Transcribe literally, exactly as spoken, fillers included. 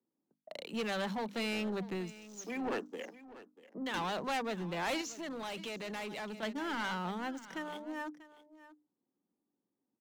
you know, the whole thing with this. We weren't there. We weren't there. No, I, I wasn't there. I just didn't like it, and I, I was like, oh, I was kind of, you know,